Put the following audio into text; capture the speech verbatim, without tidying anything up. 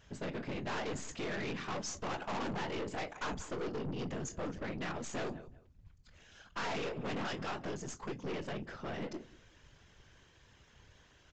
It's like, okay, that is scary. How spot on that is. I absolutely need those both right now. So I went out and got those as quickly as I could.